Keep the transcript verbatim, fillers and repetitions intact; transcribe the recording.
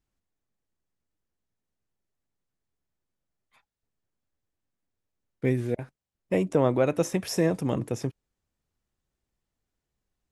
Pois é. É, então, agora tá cem por cento, mano. Tá cem por cento.